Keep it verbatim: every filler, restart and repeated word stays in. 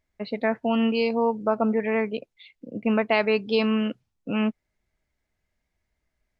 সেটা ফোন দিয়ে হোক বা কম্পিউটারে কিংবা ট্যাবে গেম